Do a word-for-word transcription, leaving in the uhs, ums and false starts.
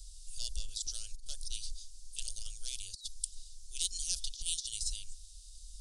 elbow is drawn correctly in a long radius. We didn't have to change anything.